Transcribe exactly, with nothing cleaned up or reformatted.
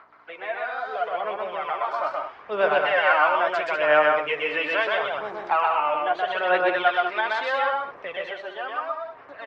Primero, lo armaron como una masa. A una chica de dieciséis años, a una señora de aquí de la gimnasia, Teresa se llama.